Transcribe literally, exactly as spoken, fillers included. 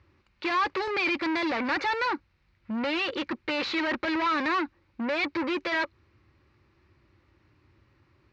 क्या तू मेरे कन्नै लड़ना चाहना? मैं एक पेशेवर पहलवान हाँ, मैं तुगी तेरा